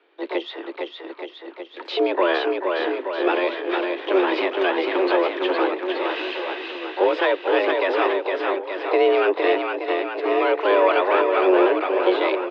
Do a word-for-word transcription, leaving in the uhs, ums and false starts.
느껴주세요, 느껴주세요, 느껴주세요, 느껴주세요. 침이 고요, 침이 고요. 말을, 말을 좀 마세요, 좀 마세요. 형사와, 형사와, 형사와. 고사의 고사님께서 피디님한테 정말 고요하라고 하고 디제이